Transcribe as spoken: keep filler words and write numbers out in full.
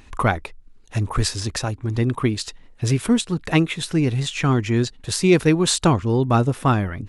crack, and Chris's excitement increased as he first looked anxiously at his charges to see if they were startled by the firing.